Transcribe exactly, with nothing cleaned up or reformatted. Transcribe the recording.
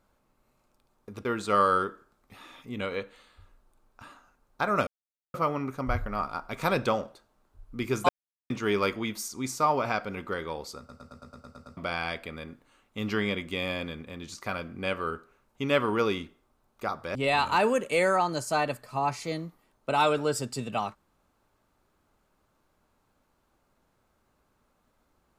There's our, you know, it, I don't know if I want him to come back or not. I, I kind of don't, because that injury, like we've we saw what happened to Greg Olsen, back and then injuring it again, and, and it just kind of never, he never really got better. Yeah, you know? I would err on the side of caution, but I would listen to the doctor.